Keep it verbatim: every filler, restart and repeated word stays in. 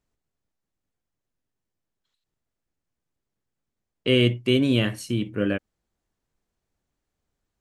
Eh, tenía, sí, problemas.